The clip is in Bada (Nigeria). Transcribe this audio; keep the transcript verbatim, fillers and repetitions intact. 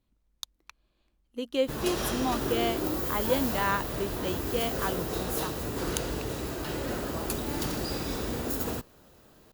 Like fit nɔ kɛ aliɛŋga beflɛyi kɛ alɔbɔsa